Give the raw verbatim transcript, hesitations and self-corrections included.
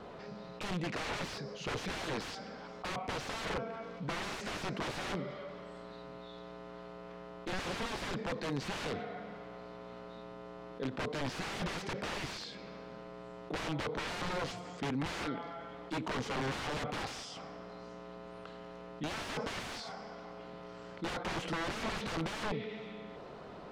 indicadores sociales a pesar de esta situación. Imaginemos el potencial, el potencial de este país cuando podamos firmar y consolidar la paz. Y esa paz la construiremos también